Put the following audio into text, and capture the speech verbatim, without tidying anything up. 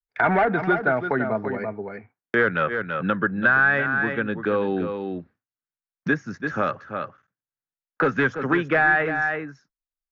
I'm writing this I'm list down for you, by the way. By the way. Fair enough. Fair enough. Number nine, nine we're gonna, we're go, gonna go. This is this tough. Because there's three there's guys. Three guys